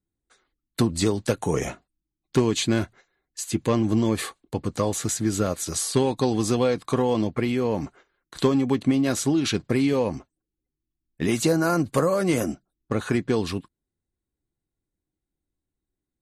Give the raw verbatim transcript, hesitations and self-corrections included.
Тут дело такое. Точно. Степан вновь попытался связаться. Сокол вызывает Крону. Прием. Кто-нибудь меня слышит? Прием. «Лейтенант Пронин!» — прохрипел жут...